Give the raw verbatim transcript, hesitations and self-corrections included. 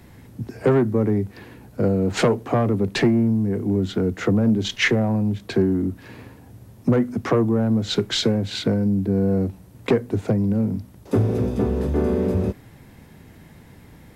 Everybody uh, felt part of a team. It was a tremendous challenge to make the program a success and uh, get the thing known.